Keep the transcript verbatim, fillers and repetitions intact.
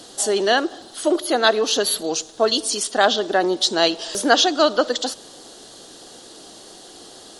funkcjonariuszy służb, Policji, Straży Granicznej. Z naszego dotychczas